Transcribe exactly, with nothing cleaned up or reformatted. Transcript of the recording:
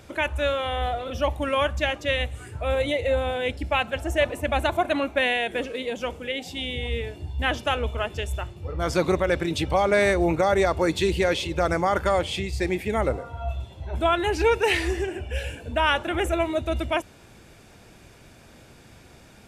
jucat uh, jocul lor, ceea ce uh, e, uh, echipa adversă se, se baza foarte mult pe, pe jocul ei și ne-a ajutat lucrul acesta. Urmează grupele principale, Ungaria, apoi Cehia și Danemarca și semifinalele. Doamne ajută! Da, trebuie să luăm totul pe